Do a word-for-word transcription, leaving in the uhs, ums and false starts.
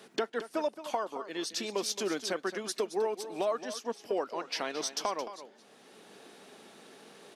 Doctor Philip Carver and his team of students have produced the world's largest report on China's tunnels.